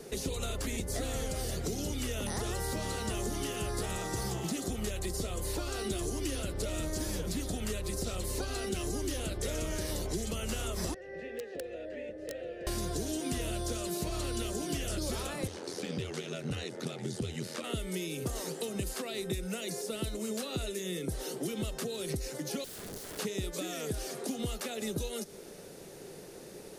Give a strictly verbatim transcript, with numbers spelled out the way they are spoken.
Shola pizza, umyata fana, umyata. Ndikumyati fana, umyata. Ndikumyati fana, umyata. Umanama. Umyata fana, umyata. Cinderella nightclub is where you find me. On a Friday night, son, we wildin' with my boy Joe Keba. Kumakali gon.